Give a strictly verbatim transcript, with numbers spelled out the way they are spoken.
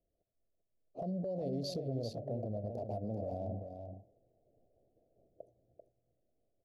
한 번에 일시분으로 바꾼 금액을 다 받는 거야.